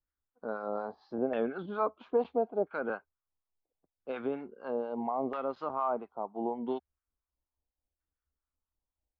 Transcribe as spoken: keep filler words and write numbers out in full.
Ee, sizin eviniz yüz altmış beş metrekare. Evin e, manzarası harika. Bulunduğu